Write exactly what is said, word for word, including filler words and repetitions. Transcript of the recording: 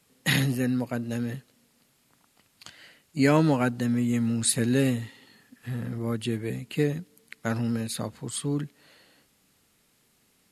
زل مقدمه یا مقدمه موصله واجبه که مرحوم صاحب اصول